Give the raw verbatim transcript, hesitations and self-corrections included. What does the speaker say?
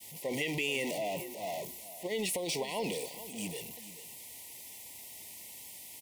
from him being a, a fringe first rounder, even.